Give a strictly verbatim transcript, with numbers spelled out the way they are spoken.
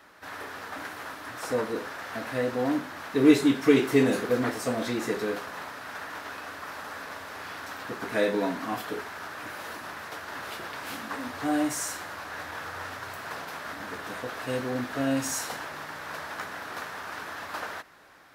So the okay bone. The reason you pre-tin it because it makes it so much easier to put the cable on after in place. Get the hot cable in place.